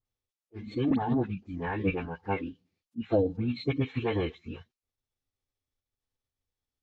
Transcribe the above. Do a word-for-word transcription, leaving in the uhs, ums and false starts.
El seu nom original era Maccabi i fou bisbe de Filadèlfia.